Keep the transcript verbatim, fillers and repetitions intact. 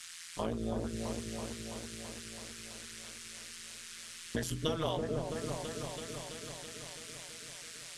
Aynen aynen aynen. Mesutlarla aldı.